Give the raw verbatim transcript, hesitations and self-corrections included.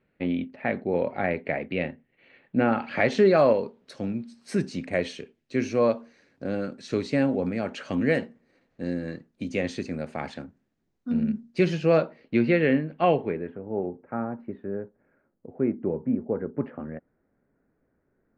你太过爱改变，那还是要从自己开始，就是说，嗯，首先我们要承认，嗯，一件事情的发生，嗯，就是说有些人懊悔的时候，他其实会躲避或者不承认。